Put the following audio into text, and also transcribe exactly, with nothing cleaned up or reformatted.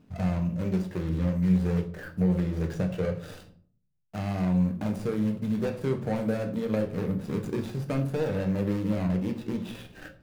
um, industry, you know, music, movies, et cetera. Um, and so you, you get to a point that you're like, it's, it's, it's just unfair, and maybe, you know, like each, each